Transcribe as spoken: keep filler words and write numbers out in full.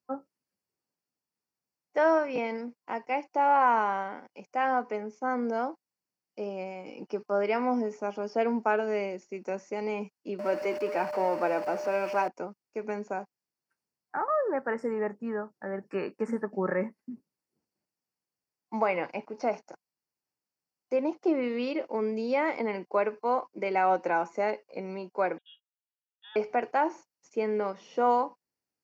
Todo bien. Acá estaba, estaba pensando eh, que podríamos desarrollar un par de situaciones hipotéticas como para pasar el rato. ¿Qué pensás? Ah, me parece divertido. A ver, ¿qué, qué se te ocurre? Bueno, escucha esto. Tenés que vivir un día en el cuerpo de la otra, o sea, en mi cuerpo. Despertás siendo yo